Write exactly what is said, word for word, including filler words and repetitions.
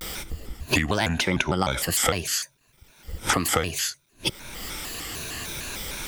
You will enter into a life of faith. From faith.